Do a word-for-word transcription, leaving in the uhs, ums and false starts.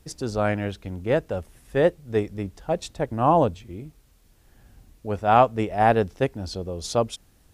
designers can get the fit, the, the touch technology without the added thickness of those substrates.